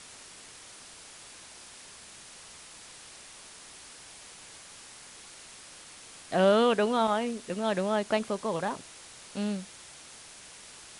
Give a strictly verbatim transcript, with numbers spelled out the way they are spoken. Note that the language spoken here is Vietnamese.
Ừ, đúng rồi, đúng rồi, đúng rồi, quanh phố cổ đó. Ừ.